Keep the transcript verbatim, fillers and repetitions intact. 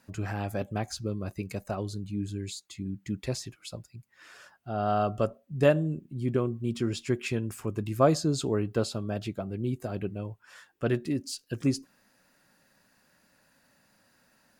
to have at maximum, I think, a thousand users to, to test it or something. Uh, but then you don't need a restriction for the devices, or it does some magic underneath. I don't know, but it, it's at least